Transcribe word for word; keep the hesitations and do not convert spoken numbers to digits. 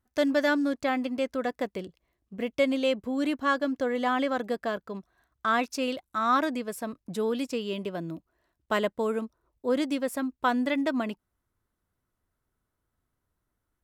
പത്തൊൻപതാം നൂറ്റാണ്ടിന്റെ തുടക്കത്തിൽ, ബ്രിട്ടനിലെ ഭൂരിഭാഗം തൊഴിലാളിവർഗക്കാർക്കും ആഴ്ചയിൽ ആറ് ദിവസം ജോലി ചെയ്യേണ്ടിവന്നു, പലപ്പോഴും ഒരു ദിവസം പന്ത്രണ്ട് മണിക്കൂർ.